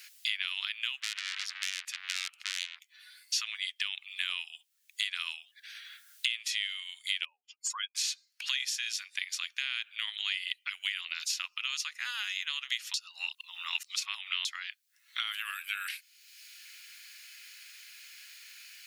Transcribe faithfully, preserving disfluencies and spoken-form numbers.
You know, I know better as a man to not bring someone you don't know, you know, into, you know, friends' places and things like that. Normally, I wait on that stuff, but I was like, ah, you know, it'll be fun. Home off, miss my home off, right? Uh, you're, you're.